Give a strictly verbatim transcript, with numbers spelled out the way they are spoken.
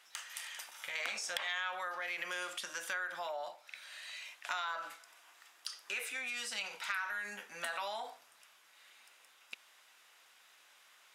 Okay, so now we're ready to move to the third hole. Um, if you're using patterned metal,